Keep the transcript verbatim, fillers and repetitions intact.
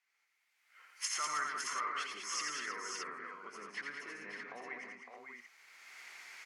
Summer's approach to serialism was intuitive and always, always